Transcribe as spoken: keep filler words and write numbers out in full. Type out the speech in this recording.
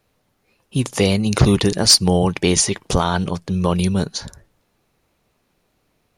He then included a small basic plan of the monument.